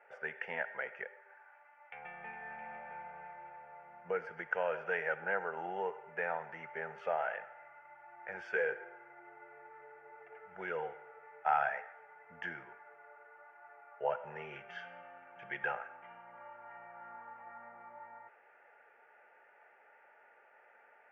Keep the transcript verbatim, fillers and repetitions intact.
they can't make it. But it's because they have never looked down deep inside and said, will I do what needs to be done?